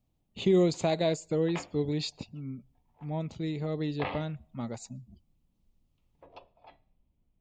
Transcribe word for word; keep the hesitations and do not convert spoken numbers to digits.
Hero Saga stories published in Monthly Hobby Japan magazine.